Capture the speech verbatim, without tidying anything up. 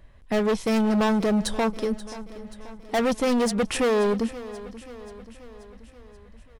Everything among them talketh, everything is betrayed.